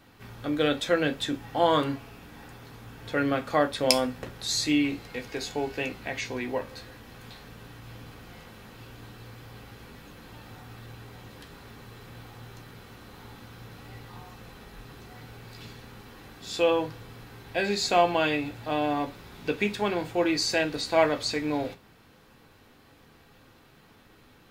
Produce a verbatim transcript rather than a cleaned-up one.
I'm gonna turn it to on, turn my car to on to see if this whole thing actually worked. So, as you saw, my uh, the P twenty-one forty sent the startup signal